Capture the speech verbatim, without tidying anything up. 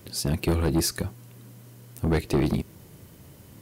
z nějakého hlediska objektivní.